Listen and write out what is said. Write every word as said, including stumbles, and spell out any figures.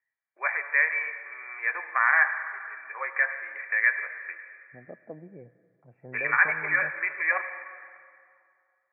واحد تاني يا دوب معاه اللي هو يكفي احتياجاته الاساسيه. ما ده الطبيعي عشان اللي معاه مية مليار